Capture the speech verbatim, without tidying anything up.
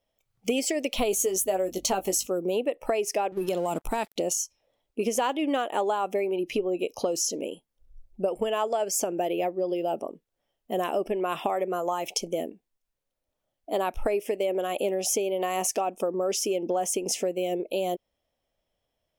These are the cases that are the toughest for me, but praise God we get a lot of practice because I do not allow very many people to get close to me. But when I love somebody, I really love them. And I open my heart and my life to them. And I pray for them and I intercede and I ask God for mercy and blessings for them. And